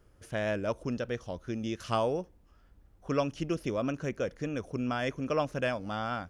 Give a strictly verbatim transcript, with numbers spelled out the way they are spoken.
แฟนแล้วคุณจะไปขอคืนดีเขาคุณลองคิดดูสิว่ามันเคยเกิดขึ้นกับคุณไหมคุณก็ลองแสดงออกมา